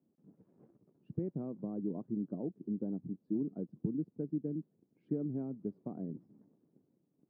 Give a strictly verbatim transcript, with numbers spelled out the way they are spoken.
Später war Joachim Gauck in seiner Funktion als Bundespräsident Schirmherr des Vereins.